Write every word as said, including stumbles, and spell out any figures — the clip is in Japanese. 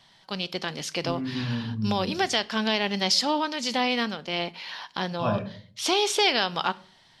ここに行ってたんですけうーど、もう今ん。じゃ考えられない昭和の時代なので、あの、はい。先生がもうあ